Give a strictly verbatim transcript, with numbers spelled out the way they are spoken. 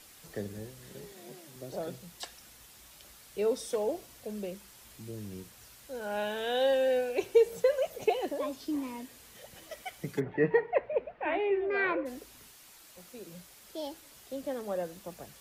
Né? Eu sou com B. Bonito. Ai, você não quer. Fascinado. Com quê? Fascinado. Ô filho. Quê? Quem que é a namorada do papai?